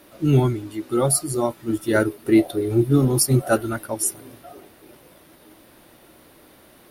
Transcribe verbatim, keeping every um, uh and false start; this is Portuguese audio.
Um homem de grossos óculos de aro preto e um violão sentado na calçada.